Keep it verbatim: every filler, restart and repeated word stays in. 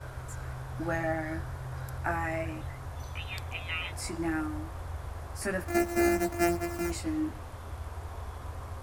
where I to now sort of information